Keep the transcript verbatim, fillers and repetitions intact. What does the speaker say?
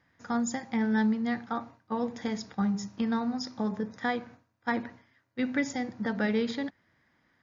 constant and laminar all test points in almost all the type pipe represent the variation